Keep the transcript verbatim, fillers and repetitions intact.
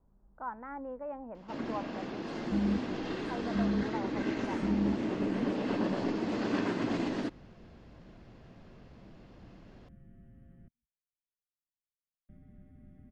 ก่อนหน้านี้ก็ยังเห็นทำตัวปกติใครจะไปรู้เราเขาดีแบบ